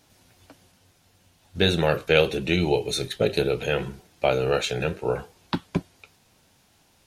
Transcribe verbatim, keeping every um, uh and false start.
Bismarck failed to do what was expected of him by the Russian emperor.